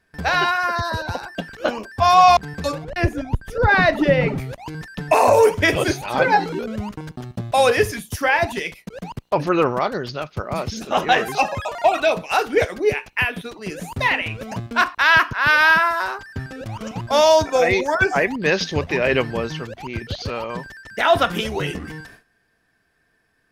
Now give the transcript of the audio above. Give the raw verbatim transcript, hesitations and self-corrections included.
Ah! Oh, this is tragic. Oh, this no, is tragic. Oh, this is tragic. Oh, for the runners, not for us. The oh, oh no, for us, we are we are absolutely ecstatic. Oh, the I, worst. I missed what the item was from Peach, so that was a P-wing.